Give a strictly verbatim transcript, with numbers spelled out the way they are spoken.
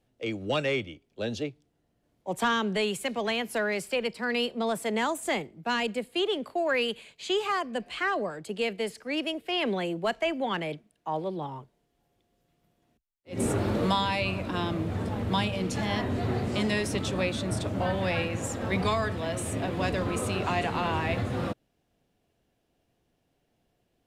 a one eighty. Lindsay? Well, Tom, the simple answer is State Attorney Melissa Nelson. By defeating Corey, she had the power to give this grieving family what they wanted all along. It's my, um, my intent in those situations to always, regardless of whether we see eye to eye,